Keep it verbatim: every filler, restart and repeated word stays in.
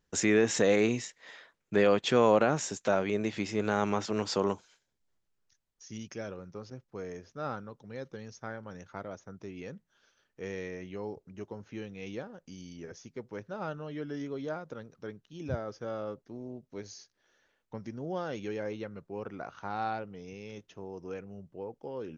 Así de seis, de ocho horas, está bien difícil nada más uno solo. Sí, claro, entonces pues nada, ¿no? Como ella también sabe manejar bastante bien, eh, yo, yo confío en ella y así que pues nada, ¿no? Yo le digo ya, tran- tranquila, o sea, tú pues continúa y yo ya ella me puedo relajar, me echo, duermo un poco y